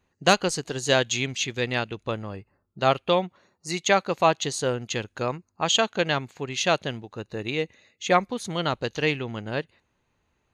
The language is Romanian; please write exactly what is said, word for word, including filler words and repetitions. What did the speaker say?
dacă se trezea Jim și venea după noi. Dar Tom zicea că face să încercăm, așa că ne-am furișat în bucătărie și am pus mâna pe trei lumânări